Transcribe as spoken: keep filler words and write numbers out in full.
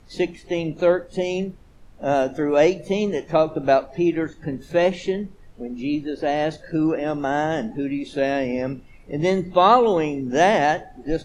sixteen thirteen uh, through eighteen that talked about Peter's confession when Jesus asked, "Who am I and who do you say I am?" And then following that, just